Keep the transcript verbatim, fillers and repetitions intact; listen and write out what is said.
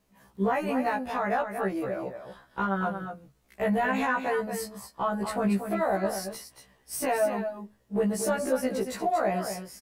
lighting that part up for you. Um, and that happens on the twenty-first. So when the sun goes into Taurus,